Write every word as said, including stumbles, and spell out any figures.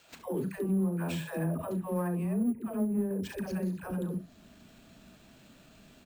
uwzględniło nasze odwołanie i ponownie przekazali sprawę do